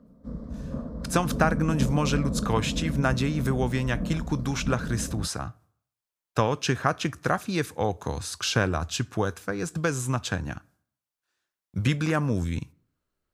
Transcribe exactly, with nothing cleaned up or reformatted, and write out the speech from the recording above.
Chcą wtargnąć w morze ludzkości w nadziei wyłowienia kilku dusz dla Chrystusa. To, czy haczyk trafi je w oko, skrzela czy płetwę, jest bez znaczenia. Biblia mówi: